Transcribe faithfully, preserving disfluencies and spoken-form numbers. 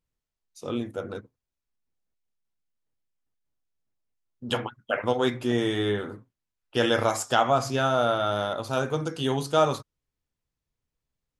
Solo el internet. Yo me acuerdo, güey, que, que le rascaba hacia. O sea, de cuenta que yo buscaba los.